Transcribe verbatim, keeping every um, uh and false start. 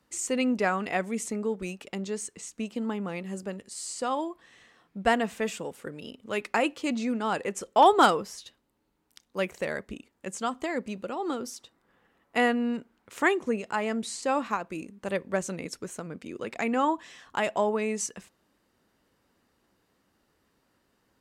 Sitting down every single week and just speaking my mind has been so beneficial for me. Like, I kid you not, it's almost like therapy. It's not therapy, but almost. And frankly, I am so happy that it resonates with some of you. Like, I know I always